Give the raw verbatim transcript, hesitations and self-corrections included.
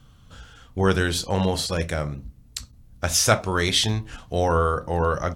where there's almost like um, a separation or or a